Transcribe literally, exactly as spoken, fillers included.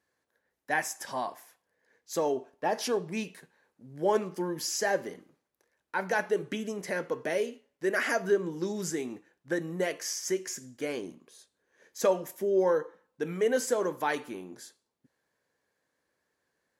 That's tough. So that's your week one through seven. I've got them beating Tampa Bay. Then I have them losing the next six games. So for the Minnesota Vikings,